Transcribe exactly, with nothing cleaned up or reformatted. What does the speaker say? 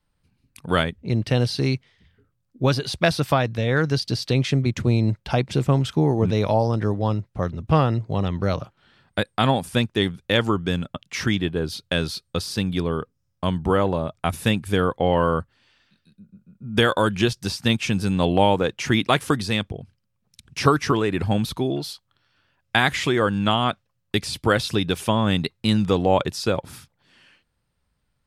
right. in Tennessee. Was it specified there, this distinction between types of homeschool, or were they all under one, pardon the pun, one umbrella? I, I don't think they've ever been treated as as a singular umbrella. I think there are there are just distinctions in the law that treat, like, for example, church-related homeschools actually are not expressly defined in the law itself.